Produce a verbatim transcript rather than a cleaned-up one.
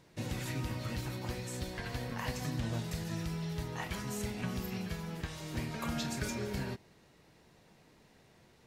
Feel a breath of grace. I didn't know what to do. I couldn't say anything. My conscience is returned.